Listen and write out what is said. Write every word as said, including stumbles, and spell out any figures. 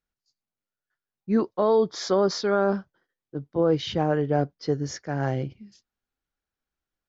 You old sorcerer! The boy shouted up to the sky.